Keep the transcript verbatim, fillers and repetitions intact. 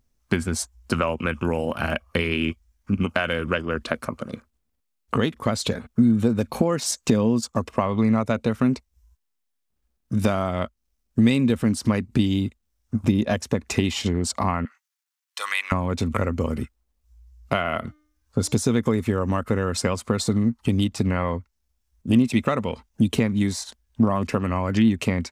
business development role at a at a regular tech company? Great question. The, the core skills are probably not that different. The main difference might be the expectations on domain knowledge and credibility. Uh, so specifically, if you're a marketer or salesperson, you need to know, you need to be credible. You can't use wrong terminology. You can't